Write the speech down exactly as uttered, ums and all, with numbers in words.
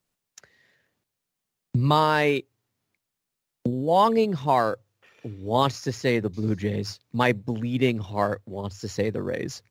My longing heart wants to say the Blue Jays. My bleeding heart wants to say the Rays.